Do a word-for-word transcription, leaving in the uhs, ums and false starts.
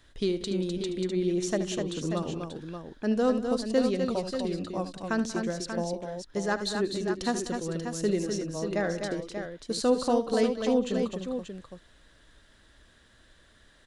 appeared to me to be really essential to the mould, and though the postilion costume of the fancy dress ball is absolutely detestable in its silliness and vulgarity, the so-called late Georgian costume